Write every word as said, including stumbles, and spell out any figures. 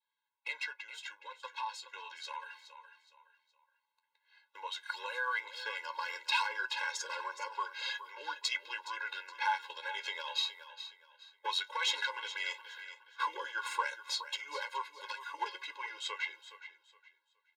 introduced to what the possibilities are. The most glaring thing on my entire test that I remember more deeply rooted and impactful than anything else was a question coming to me, who are your friends? Do you ever, like, who are the people you associate?